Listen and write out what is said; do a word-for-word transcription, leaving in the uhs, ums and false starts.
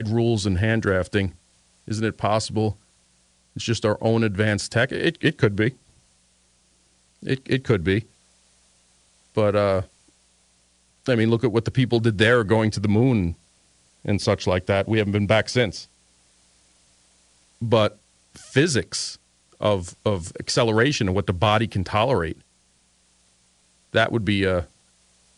rules in hand drafting. Isn't it possible it's just our own advanced tech? It it could be. It it could be. But, uh, I mean, look at what the people did there going to the moon and such like that. We haven't been back since. But physics of of acceleration and what the body can tolerate, that would be a,